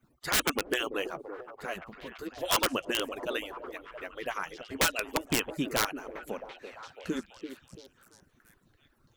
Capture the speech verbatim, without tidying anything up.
ใช่มันเหมือนเดิมเลยครับใช่เพราะว่ามันเหมือนเดิมมันก็เลยยังยังไม่ได้ครับพี่ว่าเราต้องเปลี่ยนวิธีการนะฝนคือ